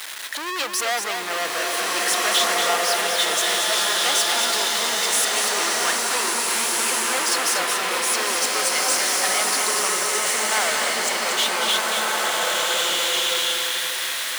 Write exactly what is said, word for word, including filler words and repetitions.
Clearly observing, however, from the expression of Love's features, that you had best come to a point as speedily as might be, he composed himself from more serious business, and entered upon the brief and narrow of his negotiation.